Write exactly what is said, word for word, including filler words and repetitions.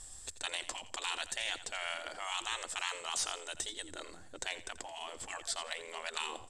Den i popularitet, hur, hur har den förändrats under tiden? Jag tänkte på folk som ringer och vill ha